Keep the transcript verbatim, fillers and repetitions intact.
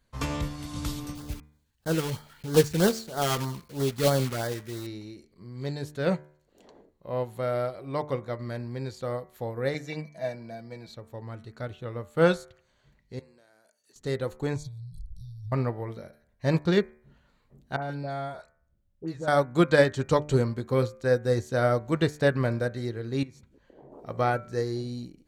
Hello, listeners. Um, we're joined by the Minister of uh, Local Government, Minister for Raising and uh, Minister for Multicultural Affairs in uh, state of Queensland, Honorable uh, Hincliffe. And uh, it's a good day to talk to him because there, there's a good statement that he released about the